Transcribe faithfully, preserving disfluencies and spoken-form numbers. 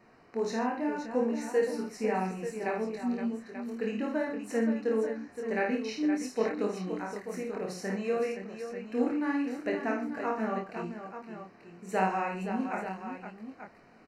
Pořádá Komise sociálně zdravotní v Klidovém centru tradiční sportovní akci pro seniory turnaj v petank a melky. Zahájení akce.